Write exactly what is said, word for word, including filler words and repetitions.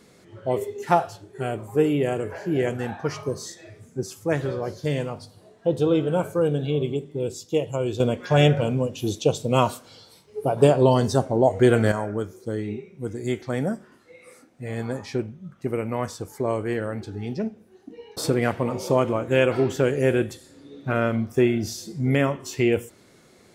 I've cut a V out of here and then pushed this as flat as I can. I've had to leave enough room in here to get the scat hose and a clamp in, which is just enough, but that lines up a lot better now with the, with the air cleaner, and that should give it a nicer flow of air into the engine. Sitting up on its side like that, I've also added um, these mounts here.